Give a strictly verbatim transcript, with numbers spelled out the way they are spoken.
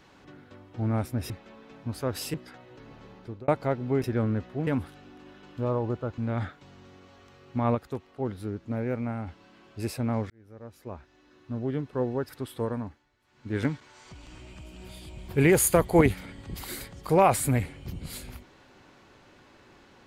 у нас на ну совсем туда как бы населенный пункт. Дорога так, да, мало кто пользует. Наверное, здесь она уже и заросла. Но будем пробовать в ту сторону. Бежим. Лес такой классный.